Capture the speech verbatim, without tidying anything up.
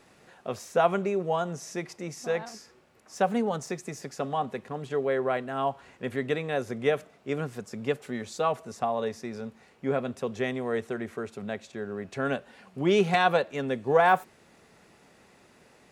of seventy-one sixty-six. Wow. seventy-one sixty-six a month that comes your way right now. And if you're getting it as a gift, even if it's a gift for yourself this holiday season, you have until January thirty-first of next year to return it. We have it in the graph.